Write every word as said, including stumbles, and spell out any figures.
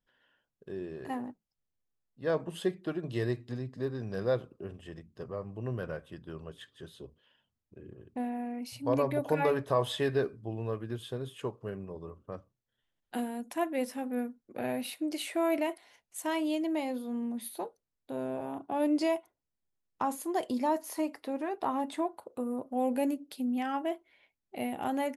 Ee, Evet. Ya bu sektörün gereklilikleri neler öncelikle? Ben bunu merak ediyorum açıkçası. Ee, Ee, şimdi Bana bu konuda Gökay, bir tavsiyede bulunabilirseniz çok memnun olurum. Ha. e, tabii tabii. Ee, şimdi şöyle, sen yeni mezunmuşsun. Ee, önce aslında ilaç sektörü daha çok e, organik kimya ve e,